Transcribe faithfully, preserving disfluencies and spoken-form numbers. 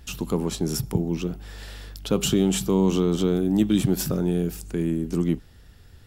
sztuka właśnie zespołu, że trzeba przyjąć to, że, że nie byliśmy w stanie w tej drugiej